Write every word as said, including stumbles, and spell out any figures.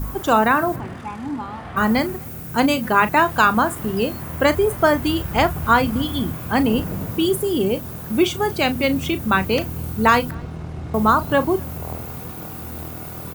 ચોરાણું પંચાણુંમાં આનંદ અને ગાટા કામસ્કીએ પ્રતિસ્પર્ધી એફઆઈડીઈ અને પીસીએ વિશ્વ ચેમ્પિયનશિપ માટે લાયકાતોમાં પ્રભુત્વ